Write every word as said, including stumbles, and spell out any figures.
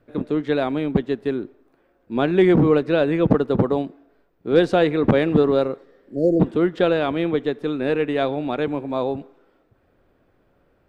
தொழிற்சாலை அமையும் பட்சத்தில் மல்லிகைப்பூ விளைச்சல் அதிகப்படுத்தப்படும், விவசாயிகள் பயன்பெறுவர். மேலும் தொழிற்சாலை அமையும் பட்சத்தில் நேரடியாகவும் மறைமுகமாகவும்